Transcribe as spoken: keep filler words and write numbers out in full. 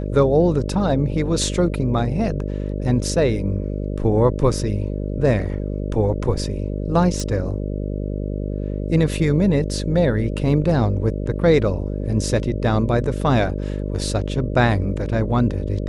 though all the time he was stroking my head and saying, "Poor pussy, there, poor pussy, lie still." In a few minutes Mary came down with the cradle and set it down by the fire with such a bang that I wondered it